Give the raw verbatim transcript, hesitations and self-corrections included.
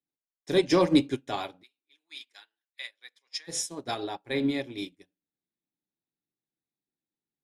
Tre giorni più tardi, il Wigan è retrocesso dalla Premier League.